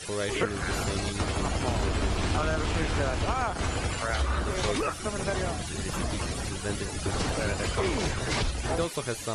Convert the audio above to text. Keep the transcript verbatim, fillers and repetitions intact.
Operation is descending. I'll never push that. Ah! Crap. It also has some